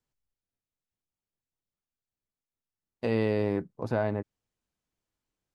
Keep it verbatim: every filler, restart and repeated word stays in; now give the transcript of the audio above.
Eh, o sea, en el,